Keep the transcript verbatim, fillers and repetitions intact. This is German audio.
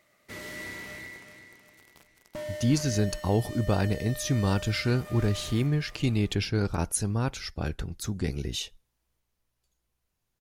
Diese sind auch über eine enzymatische oder chemisch-kinetische Racemat-Spaltung zugänglich.